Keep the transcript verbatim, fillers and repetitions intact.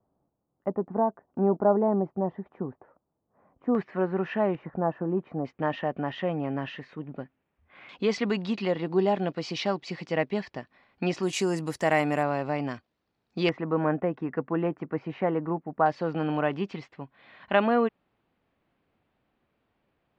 Этот враг — неуправляемость наших чувств. Чувств, разрушающих нашу личность, наши отношения, наши судьбы. Если бы Гитлер регулярно посещал психотерапевта, не случилась бы Вторая мировая война. Если бы Монтекки и Капулетти посещали группу по осознанному родительству, Ромео